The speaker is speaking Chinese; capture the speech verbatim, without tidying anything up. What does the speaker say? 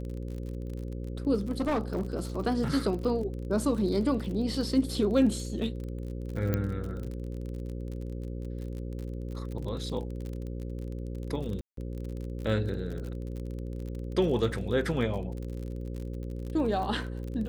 兔子不知道咳不咳嗽，但是这种动物咳嗽很严重，肯定是身体有问题。嗯，咳嗽，动物，呃，动物的种类重要吗？重要啊，